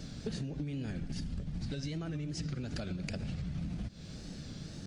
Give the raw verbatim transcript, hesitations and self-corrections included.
ሙእሚን ነው። ስለዚህ የማንን የምስክርነት ቃል እንቀበል?